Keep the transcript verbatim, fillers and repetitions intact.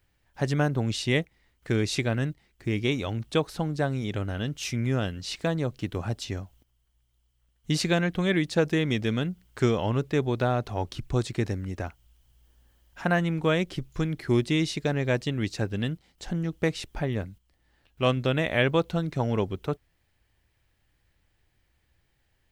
하지만 동시에 그 시간은 그에게 영적 성장이 일어나는 중요한 시간이었기도 하지요. 이 시간을 통해 리차드의 믿음은 그 어느 때보다 더 깊어지게 됩니다. 하나님과의 깊은 교제의 시간을 가진 리차드는 천육백십팔 년 런던의 엘버턴 경으로부터